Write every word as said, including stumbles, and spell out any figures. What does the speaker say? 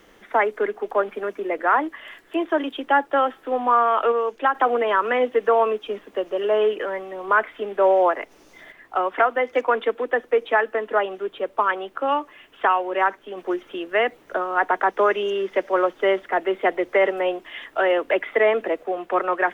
site-uri cu conținut ilegal, fiind solicitată suma, plata unei amenzi de două mii cinci sute de lei în maxim două ore. Frauda este concepută special pentru a induce panică sau reacții impulsive. Atacatorii se folosesc adesea de termeni extrem, precum pornografie